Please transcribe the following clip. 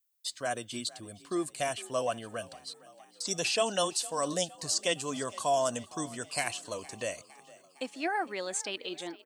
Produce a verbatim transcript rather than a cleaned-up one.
Strategies to improve cash flow on your rentals. See the show notes for a link to schedule your call and improve your cash flow today. If you're a real estate agent